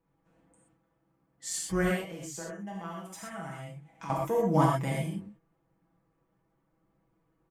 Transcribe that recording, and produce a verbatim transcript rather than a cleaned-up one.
Spread a certain amount of time out for one thing.